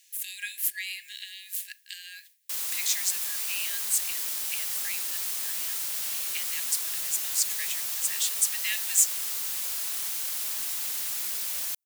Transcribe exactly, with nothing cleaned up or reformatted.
photo frame of uh, pictures of her hands and, and framed them for him. And that was one of his most treasured possessions. But that was